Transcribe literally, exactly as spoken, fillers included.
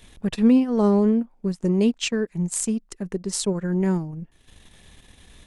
but to me alone was the nature and seat of the disorder known.